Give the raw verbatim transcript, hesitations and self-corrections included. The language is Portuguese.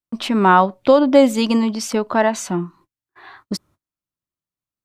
mal todo desígnio de seu coração.